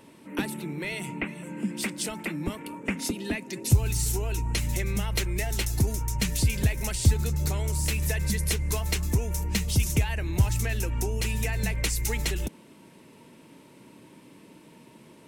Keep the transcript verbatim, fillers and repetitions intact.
Ice cream man, she chunky monkey. She like the trolley swirly in my vanilla coupe. She like my sugar cone seeds, I just took off the roof. She got a marshmallow booty, I like to sprinkle.